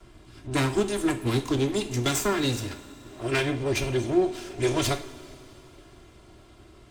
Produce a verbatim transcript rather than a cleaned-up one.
d'un redéveloppement économique du bassin alésien. On a vu pour Richard de Gros, les grosses